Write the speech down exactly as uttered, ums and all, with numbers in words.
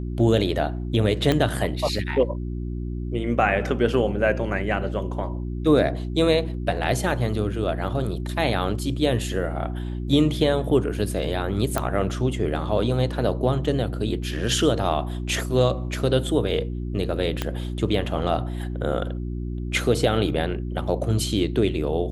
玻璃的，因为真的很晒。明白，特别是我们在东南亚的状况。对，因为本来夏天就热，然后你太阳即便是阴天或者是怎样，你早上出去，然后因为它的光真的可以直射到车车的座位那个位置，就变成了呃车厢里边，然后空气对流。